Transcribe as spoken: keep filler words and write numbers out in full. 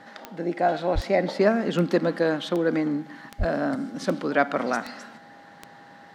dedicades a la ciència és un tema que segurament se'n podrà parlar.